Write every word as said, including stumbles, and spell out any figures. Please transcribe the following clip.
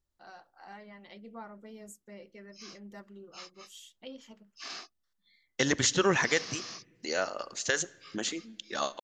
آه آه يعني اجيب عربية سباق كده، بي ام دبليو او بورش، اي حاجة. اللي بيشتروا الحاجات دي يا استاذ، ماشي، يا